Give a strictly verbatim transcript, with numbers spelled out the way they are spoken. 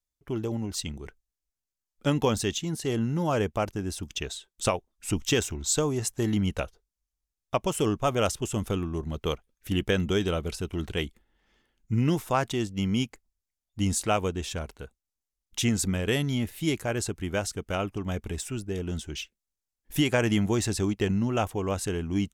de unul singur. În consecință, el nu are parte de succes, sau succesul său este limitat. Apostolul Pavel a spus în felul următor, Filipeni doi, de la versetul trei, nu faceți nimic din slavă deșartă, ci în smerenie fiecare să privească pe altul mai presus de el însuși. Fiecare din voi să se uite nu la foloasele lui,